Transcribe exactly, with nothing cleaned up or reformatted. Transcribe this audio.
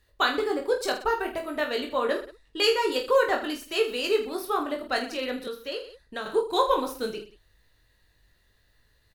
పండుగలకు చెప్పా పెట్టకుండా వెళ్ళిపోవడం లేదా ఎక్కువ డబ్బులిస్తే వేరే భూస్వాములకు పనిచేయడం చూస్తే నాకు కోపమొస్తుంది.